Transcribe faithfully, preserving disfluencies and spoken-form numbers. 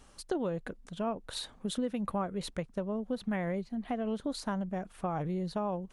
used to work at the docks, was living quite respectable, was married and had a little son about five years old.